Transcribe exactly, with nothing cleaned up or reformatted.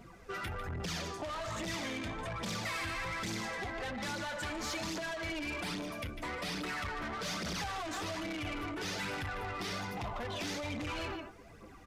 或许你不敢表达真心的你，告诉你，抛开虚伪的